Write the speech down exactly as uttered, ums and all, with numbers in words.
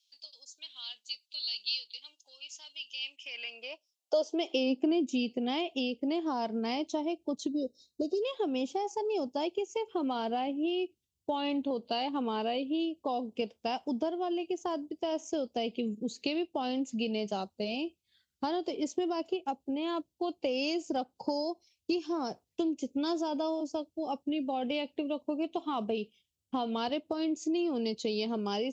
तो उसमें हार जीत तो लगी होती है। हम कोई सा भी गेम खेलेंगे तो उसमें एक ने जीतना है, एक ने हारना है, चाहे कुछ भी हो। लेकिन ये हमेशा ऐसा नहीं होता है कि सिर्फ हमारा ही पॉइंट होता है, हमारा ही कॉक गिरता है। उधर वाले के साथ भी तो ऐसे होता है कि उसके भी पॉइंट्स गिने जाते हैं, है ना। तो इसमें बाकी अपने आप को तेज रखो कि हाँ तुम जितना ज्यादा हो सको अपनी बॉडी एक्टिव रखोगे तो हाँ भाई हमारे पॉइंट्स नहीं होने चाहिए, हमारी